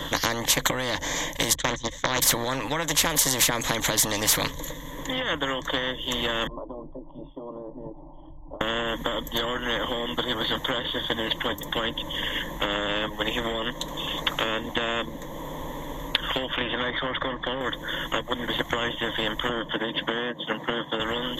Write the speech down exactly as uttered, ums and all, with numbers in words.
and Chacarria is twenty-five to one. What are the chances of Champagne present in this one? Yeah, they're okay. He, um, I don't think he's shown his uh, bit of the ordinary at home, but he was impressive in his twenty point um, when he won. And um, hopefully he's a nice horse going forward. I wouldn't be surprised if he improved for the experience and improved for the runs.